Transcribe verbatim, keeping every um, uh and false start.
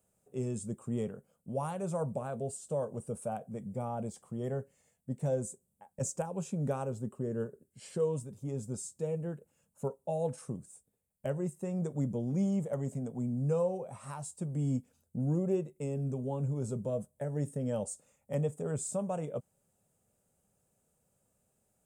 is the creator. Why does our Bible start with the fact that God is creator? Because establishing God as the creator shows that he is the standard for all truth. Everything that we believe, everything that we know has to be rooted in the one who is above everything else. And if there is somebody